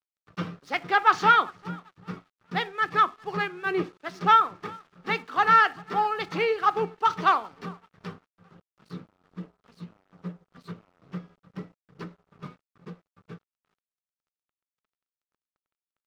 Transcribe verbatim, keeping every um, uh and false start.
Vous êtes capassants, mais maintenant pour les manifestants, les grenades, on les tire à bout portant.